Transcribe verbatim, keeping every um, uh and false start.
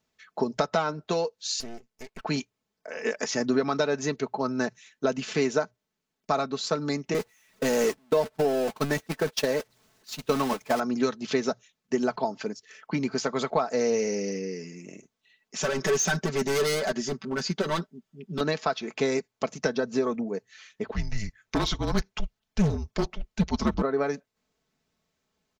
conta tanto. Se qui eh, se dobbiamo andare ad esempio con la difesa, paradossalmente eh, dopo Connecticut c'è Seton Hall che ha la miglior difesa della conference, quindi questa cosa qua è... sarà interessante vedere ad esempio una Seton Hall, non è facile, che è partita già zero due, e quindi però secondo me tutte un po' tutte potrebbero arrivare